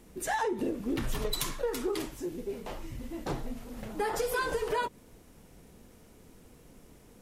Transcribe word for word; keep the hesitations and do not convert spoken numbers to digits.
Ce ai, drăguțule, drăguțule? Dar ce s-a întâmplat?